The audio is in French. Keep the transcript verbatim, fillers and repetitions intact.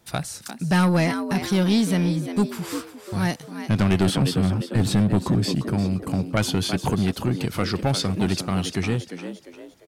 fassent. Ben ouais, a priori, ils aiment beaucoup. Ouais. Ouais. Dans les deux sens, euh, elles aiment beaucoup aussi quand, quand on passe ces premiers trucs. Enfin, je pense, hein, de l'expérience que j'ai.